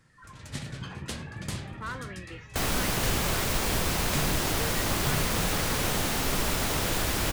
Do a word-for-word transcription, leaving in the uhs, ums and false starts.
Following this